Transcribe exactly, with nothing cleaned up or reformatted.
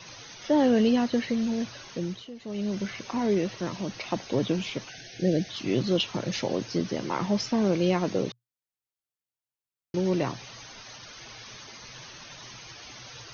塞尔维利亚就是因为我们去的时候，因为不是二月份，然后差不多就是那个橘子成熟的季节嘛，然后塞尔维利亚的路两